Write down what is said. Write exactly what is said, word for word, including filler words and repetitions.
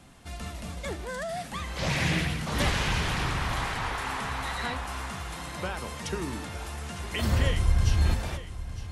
Battle two. Engage.